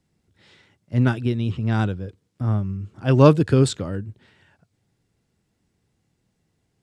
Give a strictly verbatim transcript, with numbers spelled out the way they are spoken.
and not get anything out of it. Um, I love the Coast Guard.